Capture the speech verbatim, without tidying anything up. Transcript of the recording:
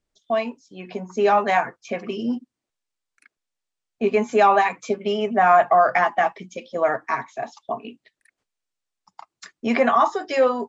points, you can see all the activity. You can see all the activity that are at that particular access point. You can also do